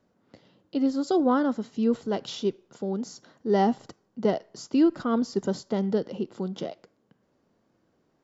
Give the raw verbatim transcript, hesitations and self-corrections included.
it is also one of the few flagship phones left that still comes with a standard headphone jack